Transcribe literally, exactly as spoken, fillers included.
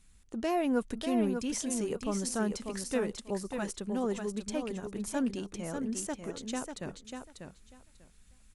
The bearing of pecuniary decency upon the scientific spirit or the quest of knowledge will be taken up in some detail in a separate chapter.